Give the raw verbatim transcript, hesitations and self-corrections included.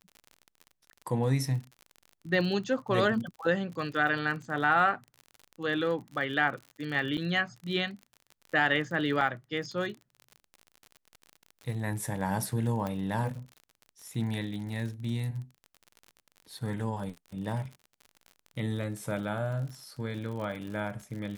¿Cómo dice? De muchos colores de... me puedes encontrar en la ensalada, suelo bailar. Si me alineas bien, te haré salivar. ¿Qué soy? En la ensalada suelo bailar. Si me alineas bien, suelo bailar. En la ensalada suelo bailar. Si me